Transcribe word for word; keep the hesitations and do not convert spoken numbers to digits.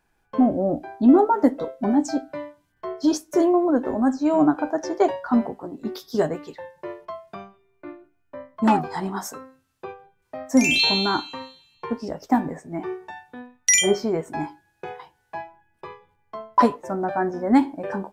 もう今までと同じ、実質今までと同じような形で韓国に行き来ができるようになります。ついにこんな時が来たんですね。嬉しいですね。はい、はい、そんな感じでね、韓国